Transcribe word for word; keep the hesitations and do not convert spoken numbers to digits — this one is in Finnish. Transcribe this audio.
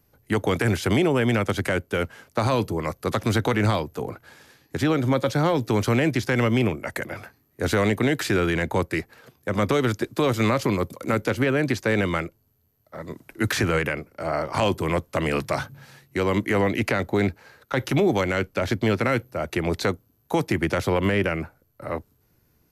joku on tehnyt se minulle ja minä otan se käyttöön, tai haltuunotto, otanko se kodin haltuun. Ja silloin, kun mä otan sen haltuun, se on entistä enemmän minun näköinen. Ja se on niin kuin yksilöllinen koti. Ja mä toivoisin, että tulevaisuuden asunnot näyttäisi vielä entistä enemmän yksilöiden äh, haltuun ottamilta, jolloin, jolloin ikään kuin kaikki muu voi näyttää sitten miltä näyttääkin, mutta se koti pitäisi olla meidän äh,